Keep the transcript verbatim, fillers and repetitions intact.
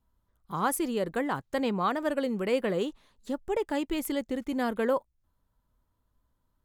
ஆசிரியர்கள் அத்தனை மாணவர்களின் விடைகளை எப்படி கைபேசில திருத்தினார்களோ